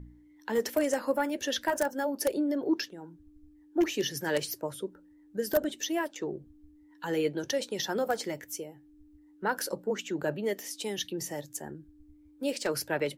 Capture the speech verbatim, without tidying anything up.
Ale twoje zachowanie przeszkadza w nauce innym uczniom. Musisz znaleźć sposób, by zdobyć przyjaciół, ale jednocześnie szanować lekcje. Max opuścił gabinet z ciężkim sercem. Nie chciał sprawiać